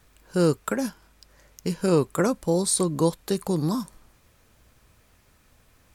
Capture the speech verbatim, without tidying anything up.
Høkle. Jeg høkla på så godt jeg kunne.